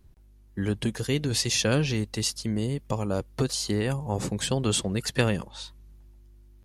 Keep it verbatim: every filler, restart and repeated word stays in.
Le degré de séchage est estimé par la potière en fonction de son expérience.